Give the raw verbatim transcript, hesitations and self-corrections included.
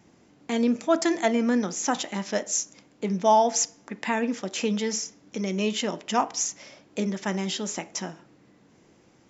An important element of such efforts involves preparing for changes in the nature of jobs in the financial sector